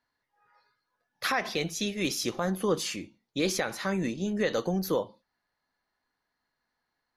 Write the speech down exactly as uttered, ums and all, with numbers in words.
太田基裕喜欢作曲，也想参与音乐的工作。